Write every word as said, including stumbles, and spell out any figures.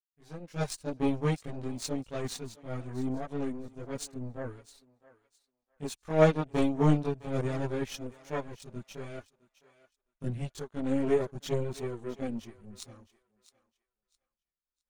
His interest had been weakened in some places by the remodelling of the western boroughs. His pride had been wounded by the elevation of Trevor to the chair, and he took an early opportunity of revenging himself.